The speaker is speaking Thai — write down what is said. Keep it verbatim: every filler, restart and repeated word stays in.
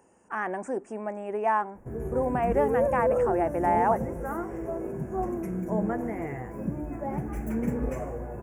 อ่านหนังสือพิมพ์วันนี้หรือยังรู้ไหมเรื่องนั้นกลายเป็นข่าวใหญ่ไปแล้วโอ้มันแน่